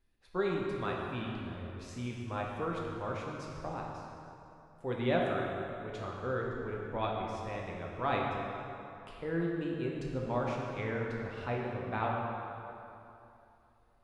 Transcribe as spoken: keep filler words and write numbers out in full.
Springing to my feet, I received my first Martian surprise. For the effort, which on Earth would have brought me standing upright, carried me into the Martian air to the height of a mountain.